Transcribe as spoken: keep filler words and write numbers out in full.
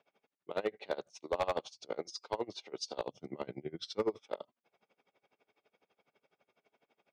My cat loves to ensconce herself in my new sofa.